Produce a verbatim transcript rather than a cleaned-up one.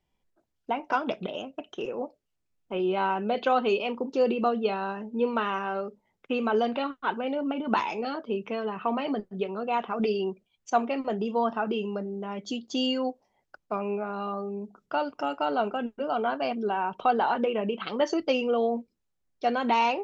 Láng có đẹp đẽ các kiểu. Thì à, metro thì em cũng chưa đi bao giờ, nhưng mà khi mà lên kế hoạch với đứa, mấy đứa bạn á thì kêu là không, mấy mình dừng ở ga Thảo Điền, xong cái mình đi vô Thảo Điền mình uh, chiêu chiêu. Còn ờ, có có có lần có đứa còn nói với em là thôi lỡ đi rồi đi thẳng đến Suối Tiên luôn cho nó đáng.